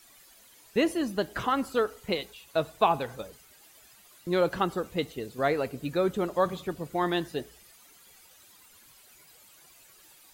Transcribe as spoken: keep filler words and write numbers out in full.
This is the concert pitch of fatherhood. You know what a concert pitch is, right? Like if you go to an orchestra performance and